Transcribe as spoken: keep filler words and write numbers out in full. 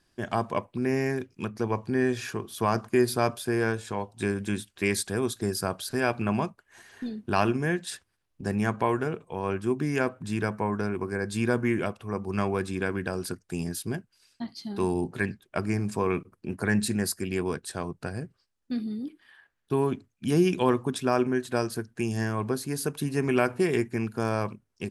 आप अपने मतलब अपने शो- स्वाद के हिसाब से या शौक जो जो टेस्ट है उसके हिसाब से आप नमक, हम्म। लाल मिर्च, धनिया पाउडर और जो भी आप जीरा पाउडर वगैरह, जीरा भी आप थोड़ा भुना हुआ जीरा भी डाल सकती हैं इसमें। अच्छा। तो क्रंच अगेन फॉर क्रंचीनेस के लिए वो अच्छा होता है। हम्म। तो यही, और कुछ लाल मिर्च डाल सकती हैं, और बस ये सब चीजें मिला के एक इनका